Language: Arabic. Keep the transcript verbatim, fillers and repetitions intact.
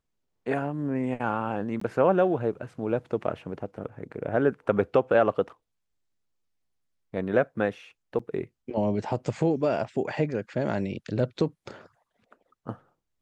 يا عم يعني، بس هو لو هيبقى اسمه لابتوب عشان بيتحط على حاجة، هل طب التوب ايه علاقتها؟ يعني لاب ماشي، توب ايه؟ ما هو بيتحط فوق بقى، فوق حجرك، فاهم يعني اللابتوب.